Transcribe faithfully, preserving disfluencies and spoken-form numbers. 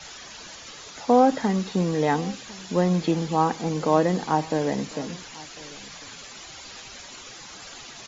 Paul Tan Kim Liang, Wen Jinhua and Gordon Arthur Ransome.